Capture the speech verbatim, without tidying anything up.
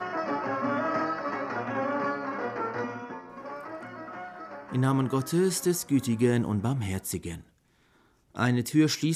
Im Namen Gottes, des Gütigen und Barmherzigen. Eine Tür schließt